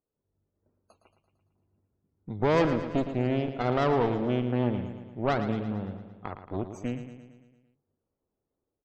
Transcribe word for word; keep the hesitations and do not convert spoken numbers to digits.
Bọ́ọ̀lù kékeré aláwọ̀ ewé mẹ́rin wà nínú àpótí.